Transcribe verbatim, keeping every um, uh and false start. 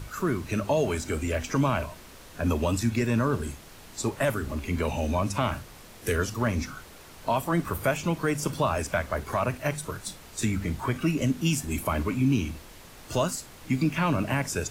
Crew can always go the extra mile, and the ones who get in early so everyone can go home on time. There's Grainger, offering professional-grade supplies backed by product experts so you can quickly and easily find what you need. Plus, you can count on access